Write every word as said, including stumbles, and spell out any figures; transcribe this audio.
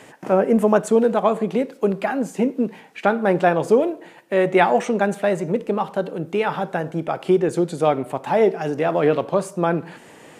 äh, Informationen darauf geklebt. Und ganz hinten stand mein kleiner Sohn, äh, der auch schon ganz fleißig mitgemacht hat. Und der hat dann die Pakete sozusagen verteilt. Also der war hier der Postmann.